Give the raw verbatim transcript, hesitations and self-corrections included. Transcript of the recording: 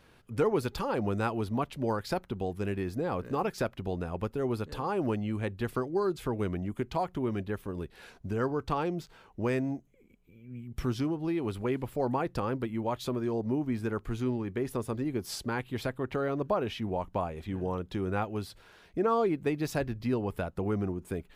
There was a time when that was much more acceptable than it is now. It's yeah. not acceptable now, but there was a yeah. time when you had different words for women. You could talk to women differently. There were times when, presumably, it was way before my time, but you watch some of the old movies that are presumably based on something, you could smack your secretary on the butt as she walked by if you yeah. wanted to, and that was, you know, they just had to deal with that, the women would think.